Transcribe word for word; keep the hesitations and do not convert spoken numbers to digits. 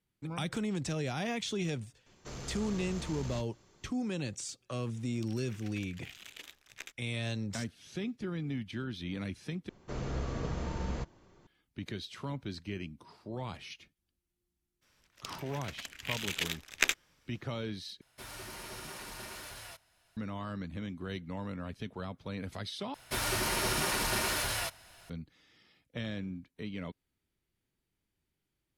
I couldn't even tell you. I actually have tuned into about two minutes of the Live League. And I think they're in New Jersey, and I think because Trump is getting crushed, crushed publicly, because Norman Arm and him and Greg Norman, or I think we're out playing. If I saw and and you know.